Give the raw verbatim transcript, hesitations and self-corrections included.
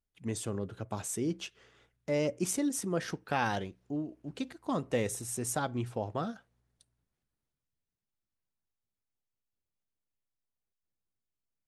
mencionou do capacete. É, e se eles se machucarem, o, o que que acontece? Você sabe me informar?